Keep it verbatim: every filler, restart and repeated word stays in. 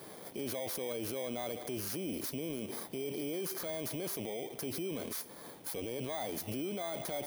is also a zoonotic disease, meaning it is transmissible to humans. So they advise, do not touch